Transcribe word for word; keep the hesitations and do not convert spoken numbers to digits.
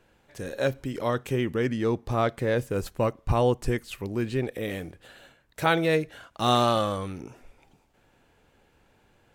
To F P R K Radio Podcast. That's fuck politics, religion, and Kanye. Um,